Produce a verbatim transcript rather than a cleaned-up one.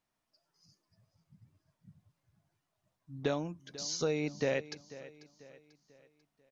Don't say that.